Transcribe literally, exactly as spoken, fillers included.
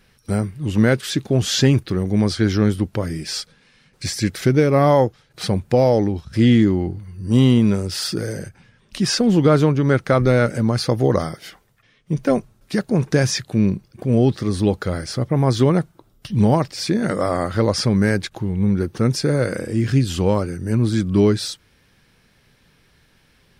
né? Os médicos se concentram em algumas regiões do país. Distrito Federal, São Paulo, Rio, Minas, é, que são os lugares onde o mercado é, é mais favorável. Então, o que acontece com, com outros locais? Você vai para a Amazônia Norte, sim, a relação médico-número de habitantes é, é irrisória, menos de dois.